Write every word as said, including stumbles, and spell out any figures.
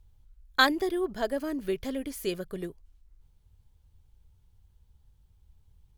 అందరూ భగవాన్ విఠలుడి సేవకులు.